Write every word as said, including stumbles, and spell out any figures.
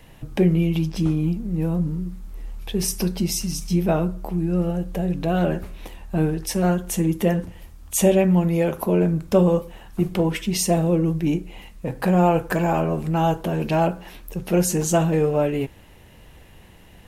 plný lidí, jo, přes sto tisíc diváků, jo, a tak dále. A celá, celý ten ceremoniál kolem toho, vypouští se holuby, král, královna a tak dále, to prostě zahajovali.